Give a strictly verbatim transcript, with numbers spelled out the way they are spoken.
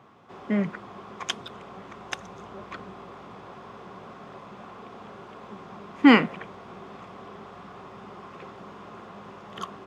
مم. هم